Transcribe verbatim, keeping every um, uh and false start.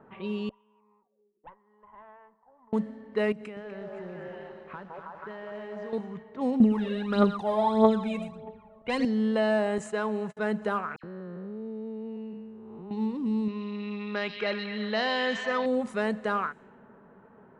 التكاثر حتى زرتم المقابر كلا سوف تعلمون كلا سوف تعلمون